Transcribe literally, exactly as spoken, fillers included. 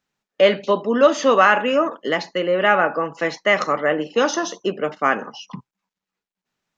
El populoso barrio las celebraba con festejos religiosos y profanos.